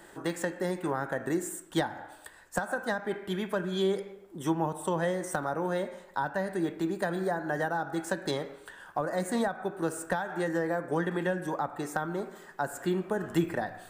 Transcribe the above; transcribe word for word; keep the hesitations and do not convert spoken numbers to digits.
देख सकते हैं कि वहाँ का ड्रेस क्या है। साथ साथ यहाँ पे टीवी पर भी ये जो महोत्सव है, समारोह है आता है, तो ये टीवी का भी नज़ारा आप देख सकते हैं। और ऐसे ही आपको पुरस्कार दिया जाएगा, गोल्ड मेडल जो आपके सामने स्क्रीन पर दिख रहा है।